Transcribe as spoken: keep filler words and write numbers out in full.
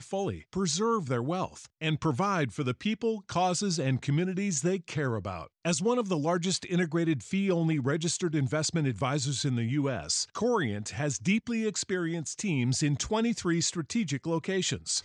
fully, preserve their wealth, and provide for the people, causes, and communities they care about. As one of the largest integrated fee-only registered investment advisors in the U S, Corient has deeply experienced teams in twenty-three strategic locations.